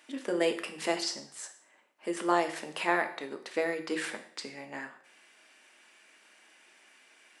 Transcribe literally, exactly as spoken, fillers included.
Of the late confessions, his life and character looked very different to her now.